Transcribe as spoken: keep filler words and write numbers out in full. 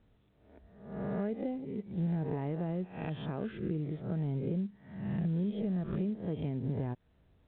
Heute ist Ina Bleiweiß als Schauspieldisponentin am Münchener Prinzregententheater.